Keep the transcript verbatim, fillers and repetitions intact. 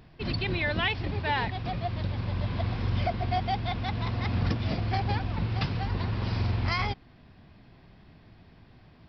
You need to give me your license back.